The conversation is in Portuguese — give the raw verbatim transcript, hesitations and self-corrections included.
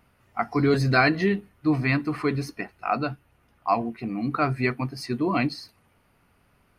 A curiosidade do vento foi despertada? algo que nunca havia acontecido antes.